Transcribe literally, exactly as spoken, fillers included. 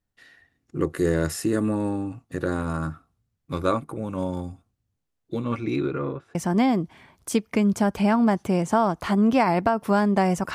Lo que hacíamos era, nos daban como unos, unos libros. 에서는 집 근처 대형마트에서 단기 알바 구한다 해서